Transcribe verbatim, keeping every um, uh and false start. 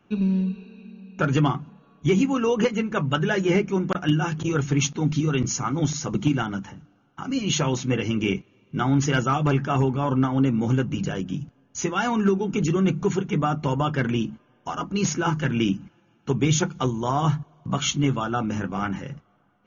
तर्जमा, यही वो लोग हैं जिनका बदला यह है कि उन पर अल्लाह की और फरिश्तों की और इंसानों सबकी लानत है, हमेशा उसमें रहेंगे, ना उनसे अजाब हल्का होगा और ना उन्हें मोहलत दी जाएगी, सिवाय उन लोगों के जिन्होंने कुफ्र के बाद तौबा कर ली और अपनी इस्लाह कर ली, तो बेशक अल्लाह बख्शने वाला मेहरबान है।